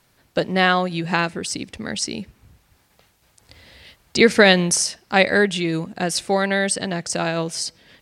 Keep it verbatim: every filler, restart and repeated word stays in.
but now you have received mercy. Dear friends, I urge you, as foreigners and exiles,